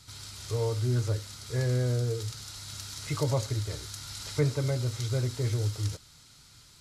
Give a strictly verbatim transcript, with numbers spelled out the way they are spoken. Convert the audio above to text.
ou de azeite. Uh, fica ao vosso critério. Depende também da frigideira que estejam a utilizar.